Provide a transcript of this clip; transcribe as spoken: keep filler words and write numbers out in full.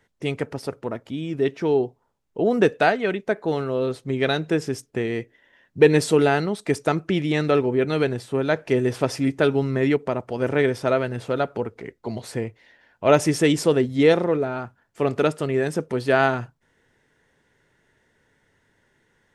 tienen que pasar por aquí. De hecho, hubo un detalle ahorita con los migrantes, este, venezolanos que están pidiendo al gobierno de Venezuela que les facilite algún medio para poder regresar a Venezuela porque como se, ahora sí se hizo de hierro la frontera estadounidense, pues ya,